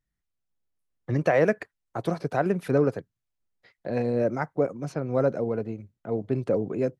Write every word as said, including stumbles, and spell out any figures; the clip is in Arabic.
ان انت عيالك هتروح تتعلم في دوله تانيه. آه، معاك و- مثلا ولد او ولدين او بنت او يعني